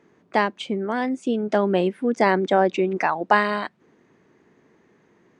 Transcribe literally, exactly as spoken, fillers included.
搭荃灣綫到美孚站再轉九巴